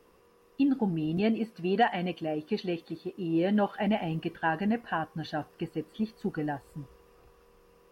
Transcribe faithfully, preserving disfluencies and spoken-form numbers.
In Rumänien ist weder eine gleichgeschlechtliche Ehe noch eine eingetragene Partnerschaft gesetzlich zugelassen.